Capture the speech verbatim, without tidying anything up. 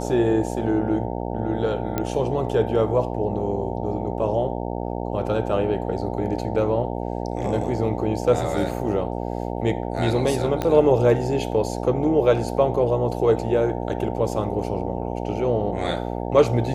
C'est, c'est le, le, le, la, le changement qu'il y a dû avoir pour nos, nos, nos parents quand Internet est arrivé, quoi. Ils ont connu des trucs d'avant, et d'un coup ils ont connu ça, ah, ça ouais. c'est fou, genre. Mais, ah, mais ils ont, ils ont même pas vraiment réalisé, je pense. Comme nous, on réalise pas encore vraiment trop avec l'I A à quel point c'est un gros changement. Genre, je te jure, on... ouais. moi je me dis